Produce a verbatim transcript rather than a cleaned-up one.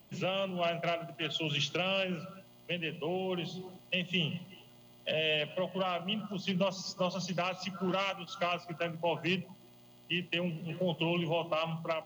visando a entrada de pessoas estranhas, vendedores, enfim, é, procurar o mínimo possível nossa, nossa cidade se curar dos casos que tem de Covid e ter um, um controle e voltarmos para